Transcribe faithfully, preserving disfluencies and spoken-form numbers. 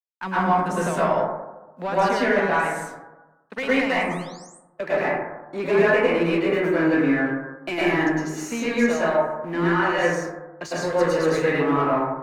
I want, I want the, the soul. soul. What's, What's your advice? Three, Three things. things. Okay. okay. You gotta get naked in front of the mirror and see yourself not as a Sports Illustrated model,